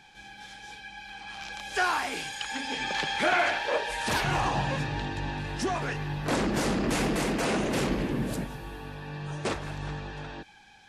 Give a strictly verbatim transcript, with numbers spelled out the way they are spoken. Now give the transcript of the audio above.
Die! Hey! Drop it!